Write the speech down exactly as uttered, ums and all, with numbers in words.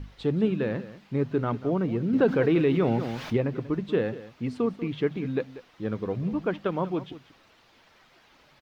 சென்னையில நேத்து நான் போன எந்த கடையிலையும் எனக்கு பிடிச்ச இசோ டி ஷர்ட் இல்ல. எனக்கு ரொம்ப கஷ்டமா போச்சு.